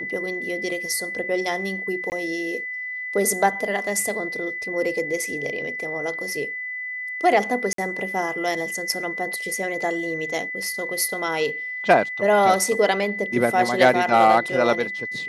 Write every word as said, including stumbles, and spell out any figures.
quindi io direi che sono proprio gli anni in cui puoi, puoi sbattere la testa contro tutti i muri che desideri, mettiamola così. Poi in realtà puoi sempre farlo, eh, nel senso non penso ci sia un'età limite, questo, questo mai, Certo, però certo. sicuramente è più Dipende facile magari farlo da da- anche dalla giovani. percezione.